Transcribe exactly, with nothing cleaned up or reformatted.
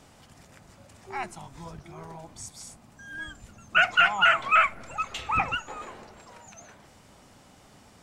That's all good, girl. Psst, psst. Good job.